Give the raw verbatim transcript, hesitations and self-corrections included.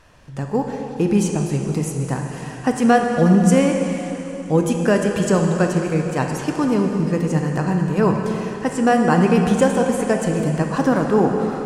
다고 에이비씨 방송이 보도했습니다. 하지만 언제 어디까지 비자 업무가 재개될지 아주 세부 내용 공개가 되지 않았다고 하는데요. 하지만 만약에 비자 서비스가 재개된다고 하더라도